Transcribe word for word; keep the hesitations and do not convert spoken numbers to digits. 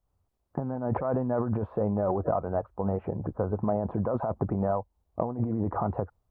And then I try to never just say no without an explanation, because if my answer does have to be no, I want to give you the context